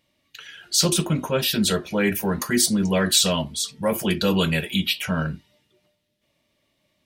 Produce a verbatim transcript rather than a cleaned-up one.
Subsequent questions are played for increasingly large sums, roughly doubling at each turn.